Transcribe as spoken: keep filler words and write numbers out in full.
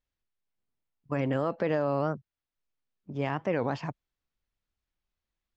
Bueno, pero ya, pero vas a,